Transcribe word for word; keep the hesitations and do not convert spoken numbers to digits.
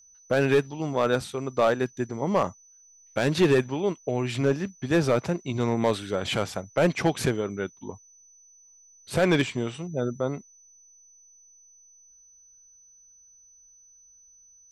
Ben Red Bull'un varyasyonunu dahil et dedim ama bence Red Bull'un orijinali bile zaten inanılmaz güzel şahsen. Ben çok seviyorum Red Bull'u. Sen ne düşünüyorsun? Yani ben